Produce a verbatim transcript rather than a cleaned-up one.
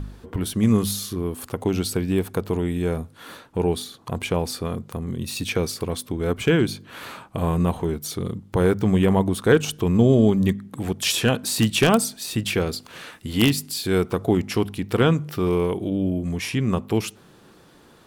Плюс-минус в такой же среде, в которой я рос, общался, там и сейчас расту и общаюсь, находится. Поэтому я могу сказать, что ну, не, вот сейчас, сейчас есть такой четкий тренд у мужчин на то, что